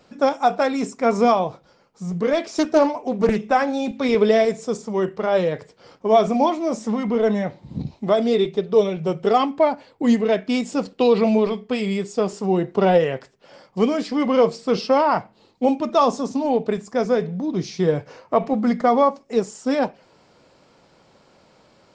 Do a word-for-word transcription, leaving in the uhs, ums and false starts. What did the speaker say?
Это Атали сказал, с Брекситом у Британии появляется свой проект. Возможно, с выборами в Америке Дональда Трампа у европейцев тоже может появиться свой проект. В ночь выборов в США он пытался снова предсказать будущее, опубликовав эссе